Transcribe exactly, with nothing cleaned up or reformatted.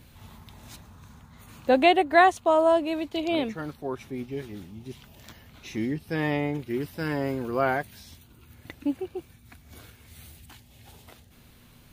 Go get a grass ball, I'll give it to him. I'm trying to force feed you. You, you just chew your thing, do your thing, relax.